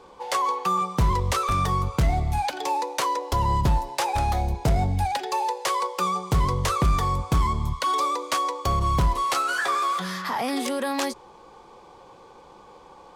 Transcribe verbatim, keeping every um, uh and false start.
Hai în jură mă